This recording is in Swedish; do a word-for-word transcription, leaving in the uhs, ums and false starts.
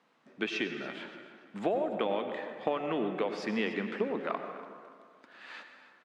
bekymmer. Var dag har nog av sin egen plåga.